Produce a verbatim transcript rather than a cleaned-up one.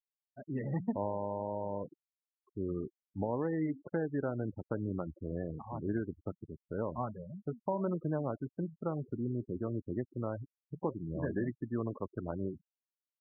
예. 어, 그, 머레이 크랩이라는 작가님한테 아, 의뢰를 부탁드렸어요. 아, 네. 그래서 처음에는 그냥 아주 심플한 그림이 배경이 되겠구나 했거든요. 네. 뮤직비디오는 그렇게 많이